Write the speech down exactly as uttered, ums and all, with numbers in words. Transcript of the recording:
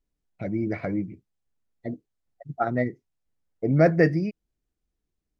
حبيبي حبيبي. أجمع ناس. المادة دي